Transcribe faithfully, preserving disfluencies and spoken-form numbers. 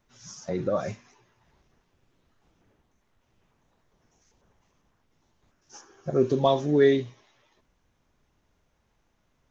Aí dói. Cara, eu tomava whey.